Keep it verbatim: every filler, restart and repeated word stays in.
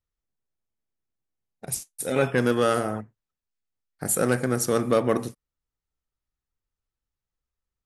أسألك أنا بقى هسألك أنا سؤال بقى برضو.